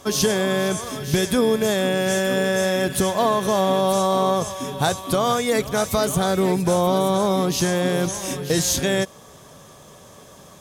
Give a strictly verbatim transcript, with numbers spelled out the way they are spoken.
بدون تو آقا حتی یک نفس حروم باشه. عشق